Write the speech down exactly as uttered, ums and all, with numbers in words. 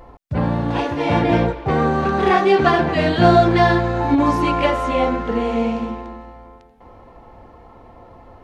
Radio Barcelona, música siempre.